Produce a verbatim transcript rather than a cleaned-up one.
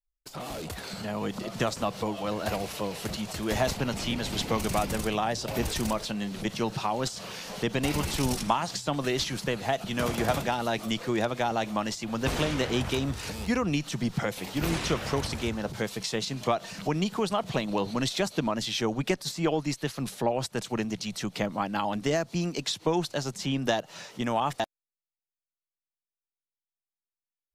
No, it, it does not bode well at all for, for G two. It has been a team, as we spoke about, that relies a bit too much on individual powers. They've been able to mask some of the issues they've had. You know, you have a guy like Nico, you have a guy like m0NESY. When they're playing the A game, you don't need to be perfect. You don't need to approach the game in a perfect session. But when Nico is not playing well, when it's just the m0NESY show, we get to see all these different flaws that's within the G two camp right now. And they are being exposed as a team that, you know, after